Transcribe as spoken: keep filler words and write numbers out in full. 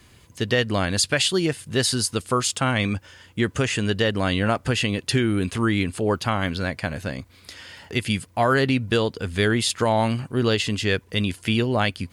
the deadline, especially if this is the first time you're pushing the deadline. You're not pushing it two and three and four times and that kind of thing. If you've already built a very strong relationship and you feel like you